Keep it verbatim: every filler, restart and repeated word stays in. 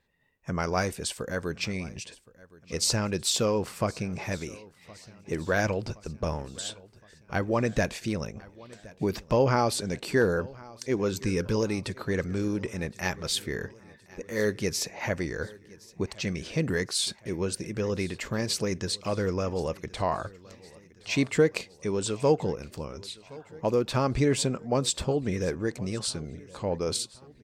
and my life is forever changed. It sounded so fucking heavy. It rattled the bones. I wanted that feeling. With Bauhaus and The Cure, it was the ability to create a mood and an atmosphere. The air gets heavier. With Jimi Hendrix, it was the ability to translate this other level of guitar. Cheap Trick, it was a vocal influence. Although Tom Peterson once told me that Rick Nielsen called us